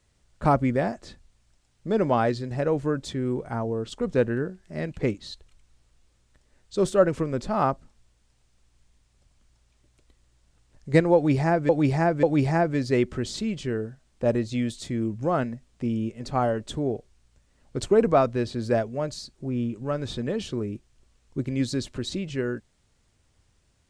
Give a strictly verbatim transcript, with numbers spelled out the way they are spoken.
Copy that, minimize, and head over to our script editor and paste. So starting from the top, again, what we have, what we have, what we have is a procedure that is used to run the entire tool. What's great about this is that once we run this initially, we can use this procedure